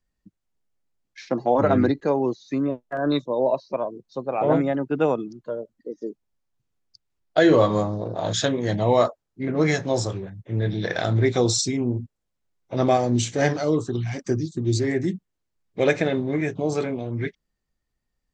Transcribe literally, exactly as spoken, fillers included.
عشان حوار يعني امريكا والصين يعني، فهو اثر على الاقتصاد اه العالمي يعني وكده، ولا انت شايف ايه؟ ايوه، ما- عشان يعني هو من وجهة نظري يعني ان ال- امريكا والصين، انا ما مش فاهم قوي في الحته دي، في الجزئيه دي، ولكن أنا من وجهة نظري ان امريكا